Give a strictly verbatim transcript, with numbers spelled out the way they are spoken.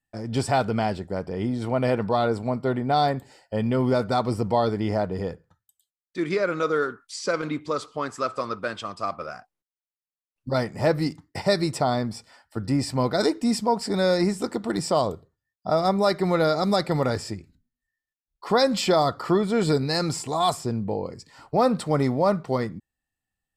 just had the magic that day. He just went ahead and brought his one thirty-nine and knew that that was the bar that he had to hit. Dude, he had another seventy plus points left on the bench on top of that. Right. Heavy, heavy times for D Smoke. I think D Smoke's gonna, he's looking pretty solid. I'm liking what I, I'm liking what I see. Crenshaw Cruisers and them Slauson boys. one twenty-one point